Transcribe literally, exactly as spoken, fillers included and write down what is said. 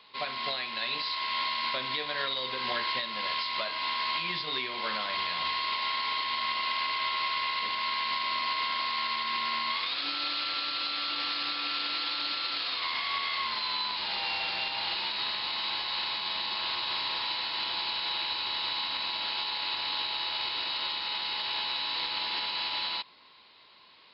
If I'm flying nice, if I'm giving her a little bit more, ten minutes, but easily over nine now.